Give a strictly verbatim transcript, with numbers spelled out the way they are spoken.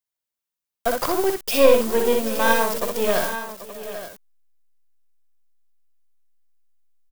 A comet came within miles of the earth.